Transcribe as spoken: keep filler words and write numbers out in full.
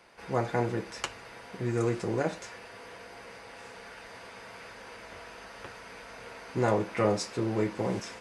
one hundred with a little left. Now it runs to waypoint